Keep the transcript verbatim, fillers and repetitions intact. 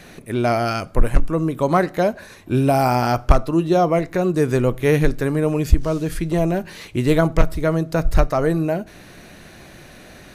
En la, por ejemplo, en mi comarca, las patrullas abarcan desde lo que es el término municipal de Fiñana y llegan prácticamente hasta Taberna.